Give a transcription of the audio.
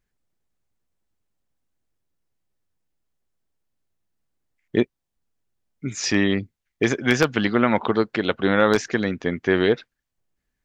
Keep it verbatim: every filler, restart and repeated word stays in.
Eh, sí, es- de esa película me acuerdo que la primera vez que la intenté ver,